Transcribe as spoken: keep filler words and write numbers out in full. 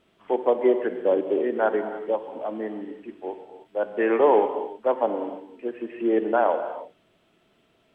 propagated by the N R M government, I mean people, that the law governing K C C A now